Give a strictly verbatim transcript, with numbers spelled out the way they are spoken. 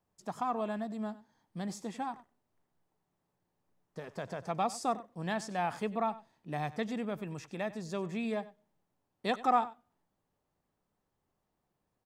استخار ولا ندم من استشار. تبصر أناس لها خبرة، لها تجربة في المشكلات الزوجية، اقرأ